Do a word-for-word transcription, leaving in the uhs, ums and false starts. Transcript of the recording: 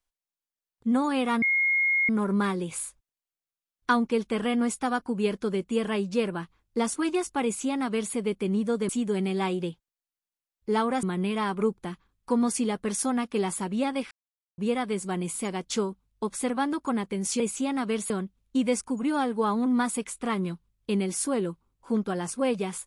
No eran normales. Aunque el terreno estaba cubierto de tierra y hierba, las huellas parecían haberse detenido de sido en el aire. Laura, de manera abrupta, como si la persona que las había dejado hubiera desvanecido, se agachó, observando con atención, parecían haberse, y descubrió algo aún más extraño, en el suelo, junto a las huellas,